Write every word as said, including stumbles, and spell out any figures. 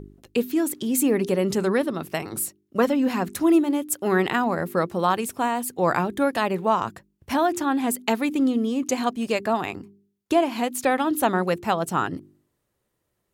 It feels easier to get into the rhythm of things. Whether you have twenty minutes or an hour for a Pilates class or outdoor guided walk, Peloton has everything you need to help you get going. Get a head start on summer with Peloton